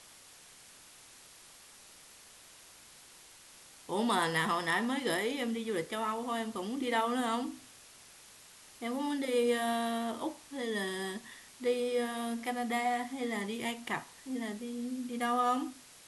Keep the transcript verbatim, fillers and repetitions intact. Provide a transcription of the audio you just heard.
Ủa mà nào hồi nãy mới gợi ý em đi du lịch châu Âu thôi, em còn muốn đi đâu nữa không? Em có muốn đi ờ, Úc hay là đi ờ, Canada hay là đi Ai Cập hay là đi đi đâu không?